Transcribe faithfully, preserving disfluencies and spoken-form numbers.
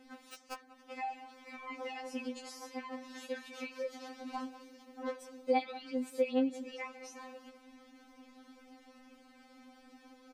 Then we can sit into the other side.